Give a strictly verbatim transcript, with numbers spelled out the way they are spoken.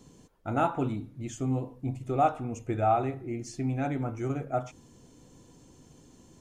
A Napoli gli sono intitolati un ospedale e il seminario maggiore arcivescovile.